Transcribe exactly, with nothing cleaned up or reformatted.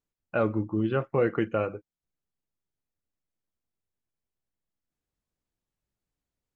É, o Gugu já foi, coitado.